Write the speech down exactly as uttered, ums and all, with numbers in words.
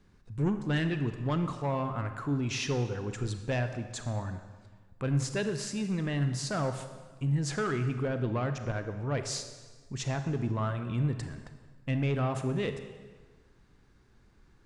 The brute landed with one claw on a coolie's shoulder, which was badly torn. But instead of seizing the man himself, in his hurry he grabbed a large bag of rice, which happened to be lying in the tent, and made off with it.